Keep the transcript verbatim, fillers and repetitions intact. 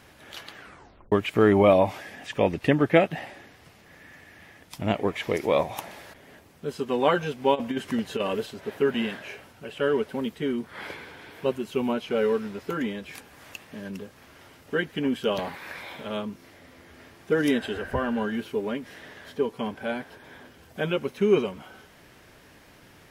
Works very well. It's called the Timber Cut, and that works quite well. This is the largest Bob Doostrud saw. This is the thirty inch. I started with twenty-two, loved it so much I ordered the thirty inch, and great canoe saw. Um, thirty inch is a far more useful length, still compact. Ended up with two of them.